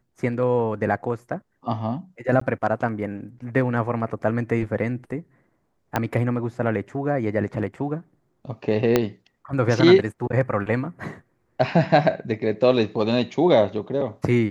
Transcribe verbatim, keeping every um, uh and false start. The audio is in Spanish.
siendo de la costa, Ajá. ella la prepara también de una forma totalmente diferente. A mí casi no me gusta la lechuga y ella le echa lechuga. Ok. Cuando fui a San Sí, Andrés tuve ese problema. de que todo le ponen lechugas, yo creo. Sí,